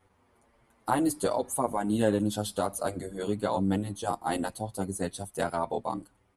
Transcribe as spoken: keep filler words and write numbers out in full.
Eines der Opfer war niederländischer Staatsangehöriger und Manager einer Tochtergesellschaft der Rabobank.